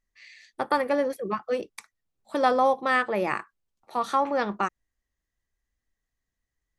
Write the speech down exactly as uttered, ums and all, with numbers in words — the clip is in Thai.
แล้วตอนนั้นก็เลยรู้สึกว่า เฮ้ย คนละโลกมากเลยอะ พอเข้าเมือง ไป